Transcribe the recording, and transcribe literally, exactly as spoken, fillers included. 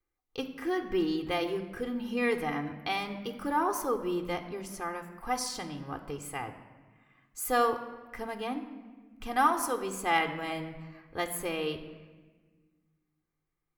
It could be that you couldn't hear them, and it could also be that you're sort of questioning what they said. So, come again? Can also be said when, let's say,